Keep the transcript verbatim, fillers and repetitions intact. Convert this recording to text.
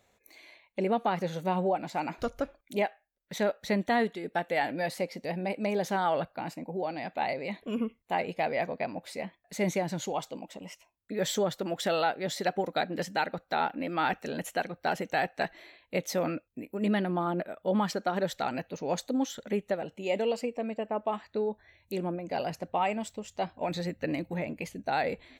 Eli vapaaehtoisuus on vähän huono sana. Totta. Ja se, sen täytyy päteä myös seksityöhön. Me, meillä saa olla myös niinku huonoja päiviä mm-hmm. tai ikäviä kokemuksia. Sen sijaan se on suostumuksellista. Jos suostumuksella, jos sitä purkaa, että mitä se tarkoittaa, niin mä ajattelen, että se tarkoittaa sitä, että, että se on nimenomaan omasta tahdosta annettu suostumus riittävällä tiedolla siitä, mitä tapahtuu, ilman minkäänlaista painostusta, on se sitten niin kuin henkistä tai